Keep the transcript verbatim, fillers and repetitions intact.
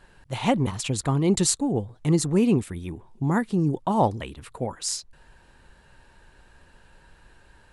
The headmaster's gone into school and is waiting for you, marking you all late, of course.